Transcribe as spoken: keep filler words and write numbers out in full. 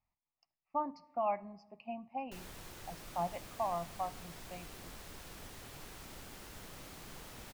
Front gardens became paved as private car parking spaces.